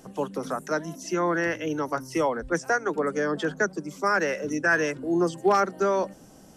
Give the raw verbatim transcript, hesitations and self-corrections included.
rapporto tra tradizione e innovazione. Quest'anno quello che abbiamo cercato di fare è di dare uno sguardo